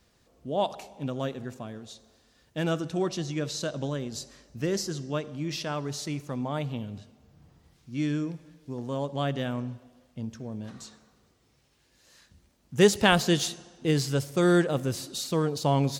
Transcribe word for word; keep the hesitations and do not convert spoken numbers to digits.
Walk in the light of your fires, and of the torches you have set ablaze. This is what you shall receive from my hand. You will lie down in torment. This passage is the third of the servant songs